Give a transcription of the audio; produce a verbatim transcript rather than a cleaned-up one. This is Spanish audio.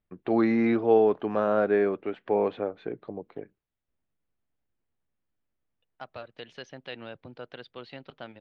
Tu hijo, o tu madre, o tu esposa, ¿sí? Como que, Aparte el sesenta y nueve punto tres por ciento también